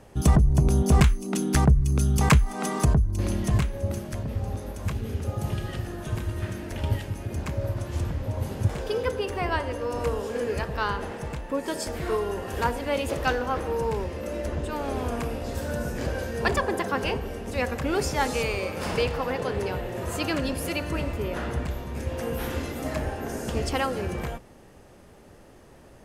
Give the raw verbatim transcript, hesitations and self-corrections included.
핑크핑크 해가지고 우리 약간 볼터치도 라즈베리 색깔로 하고 좀 반짝반짝하게 좀 약간 글로시하게 메이크업을 했거든요. 지금은 입술이 포인트예요. 이렇게 촬영 중입니다.